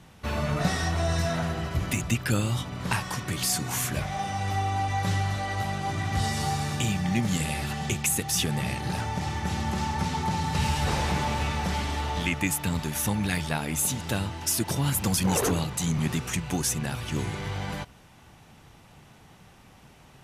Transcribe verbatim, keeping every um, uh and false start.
Des décors à couper le souffle. Et une lumière exceptionnelle. Les destins de Fang Laila et Sita se croisent dans une histoire digne des plus beaux scénarios.